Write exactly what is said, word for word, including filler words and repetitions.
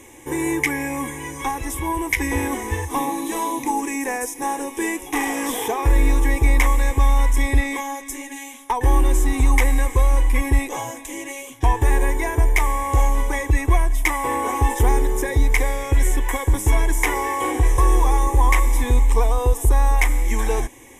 Be real, I just wanna feel on your booty, that's not a big deal. Shorty, you drinking on that martini. I wanna see you in the bikini. Or better get a thong, baby, what's wrong? Trying to tell you, girl, it's the purpose of the song. Ooh, I want you closer. You look